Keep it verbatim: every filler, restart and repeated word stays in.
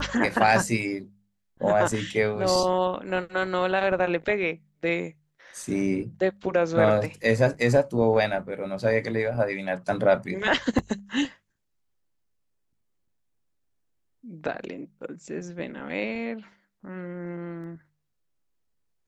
Qué fácil. ¿Cómo así que, ush? No, no, no, no, la verdad le pegué de, Sí. de pura No, suerte. esa, esa estuvo buena, pero no sabía que le ibas a adivinar tan rápido. Dale, entonces ven a ver. Mm,